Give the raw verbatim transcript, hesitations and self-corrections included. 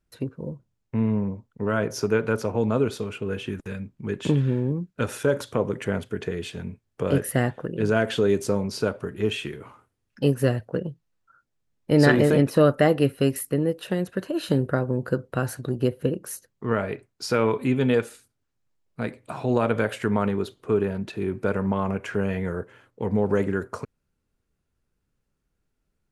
people. Mm, right. So that that's a whole nother social issue then, which Hmm. affects public transportation, but Exactly. is actually its own separate issue. Exactly. And So I, you and, and think, so if that get fixed, then the transportation problem could possibly get fixed. right. So even if like a whole lot of extra money was put into better monitoring or or more regular